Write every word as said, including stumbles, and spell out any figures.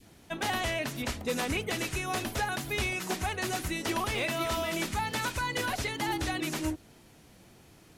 Tena nije nikiwa msafi kupendeza sijui. Eti umenipana hapa ni washe data niku